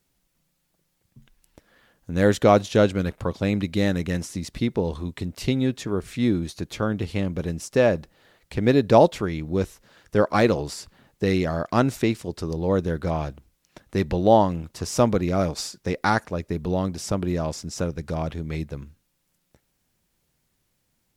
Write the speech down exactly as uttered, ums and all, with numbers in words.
And there's God's judgment proclaimed again against these people who continued to refuse to turn to him, but instead commit adultery with their idols. They are unfaithful to the Lord their God. They belong to somebody else. They act like they belong to somebody else instead of the God who made them.